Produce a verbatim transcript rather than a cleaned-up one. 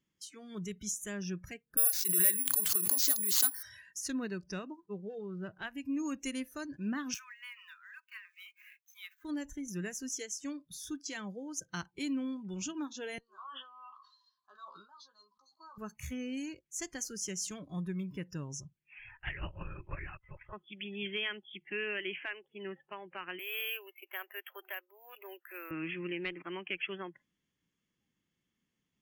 dépistage précoce et de la lutte contre le cancer du sein ce mois d'octobre. Rose, avec nous au téléphone, Marjolaine Lecalvé, qui est fondatrice de l'association Soutien Rose à Hénon. Bonjour Marjolaine. Bonjour. Alors Marjolaine, pourquoi avoir créé cette association en deux mille quatorze ? Alors euh, voilà, pour sensibiliser un petit peu les femmes qui n'osent pas en parler, ou c'était un peu trop tabou, donc euh, je voulais mettre vraiment quelque chose en place.